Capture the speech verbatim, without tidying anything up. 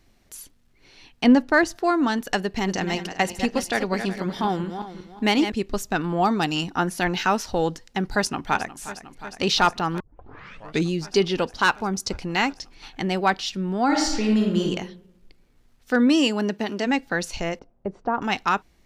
In the first four months of the pandemic, as people started working from home, many people spent more money on certain household and personal products. They shopped online, they used digital platforms to connect, and they watched more streaming media. For me, when the pandemic first hit, it stopped my op-